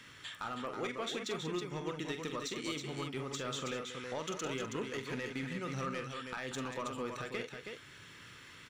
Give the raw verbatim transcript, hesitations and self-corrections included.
আর আমরা ওই পাশে যে হলুদ ভবনটি দেখতে পাচ্ছি এই ভবনটি হচ্ছে আসলে অডিটোরিয়াম রুম। এখানে বিভিন্ন ধরনের আয়োজন করা হয়ে থাকে।